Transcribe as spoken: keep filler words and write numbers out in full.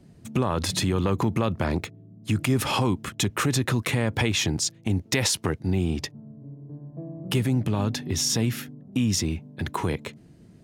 blood to your local blood bank, you give hope to critical care patients in desperate need. Giving blood is safe, easy, and quick.